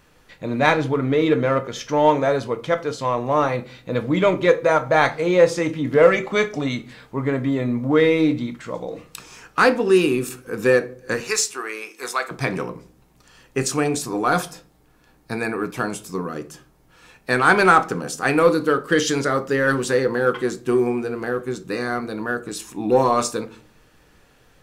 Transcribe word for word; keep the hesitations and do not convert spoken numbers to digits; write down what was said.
And that is what made America strong. That is what kept us online. And if we don't get that back ASAP very quickly, we're going to be in way deep trouble. I believe that a history is like a pendulum. It swings to the left, and then it returns to the right. And I'm an optimist. I know that there are Christians out there who say America's doomed, and America's damned, and America's lost. And